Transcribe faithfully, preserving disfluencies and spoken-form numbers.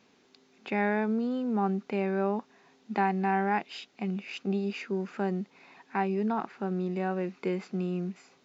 Jeremy Monteiro Danaraj and Lee Shu Fen are you not familiar with these names